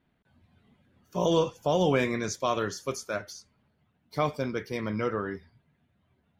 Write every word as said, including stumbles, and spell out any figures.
Follow, following in his father's footsteps, Cauthen became a notary.